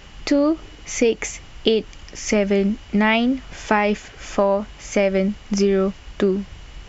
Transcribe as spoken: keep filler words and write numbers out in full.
two six eight seven nine five four seven zero two